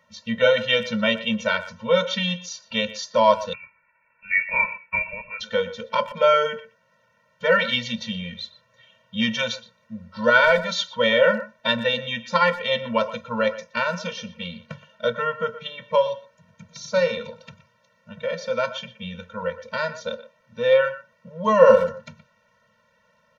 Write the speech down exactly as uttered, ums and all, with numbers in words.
You go here to make interactive worksheets, get started. Let's go to upload. Very easy to use. You just drag a square and then you type in what the correct answer should be. A group of people sailed. Okay, so that should be the correct answer. There were